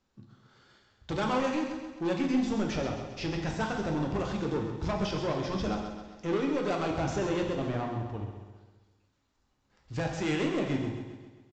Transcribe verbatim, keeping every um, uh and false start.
אתה יודע מה הוא יגיד? הוא יגיד אם זו ממשלה שמכסחת את המונופול הכי גדול כבר בשבוע הראשון שלה, אלוהים יודע מה היא תעשה ליתר המאה המונופולים. והצעירים יגידו,